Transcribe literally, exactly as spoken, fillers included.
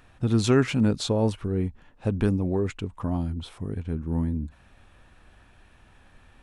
The desertion at Salisbury had been the worst of crimes, for it had ruined